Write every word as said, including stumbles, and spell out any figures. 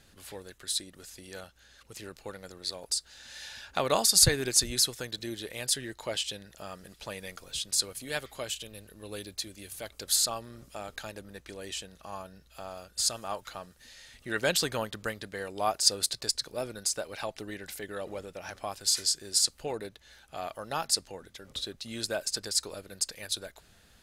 before they proceed with the uh, with your reporting of the results. I would also say that it's a useful thing to do to answer your question um, in plain English. And so if you have a question in, related to the effect of some uh, kind of manipulation on uh, some outcome, you're eventually going to bring to bear lots of statistical evidence that would help the reader to figure out whether the hypothesis is supported uh, or not supported, or to, to use that statistical evidence to answer that question.